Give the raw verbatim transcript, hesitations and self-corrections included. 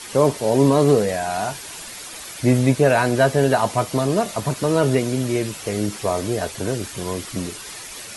Çok olmaz o ya. Biz bir kere hani zaten öyle apartmanlar, apartmanlar zengin diye bir sevinç vardı ya, hatırlıyor musun o şimdi?